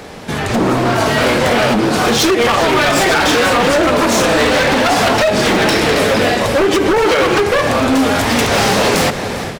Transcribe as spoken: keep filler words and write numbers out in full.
Where'd you put it?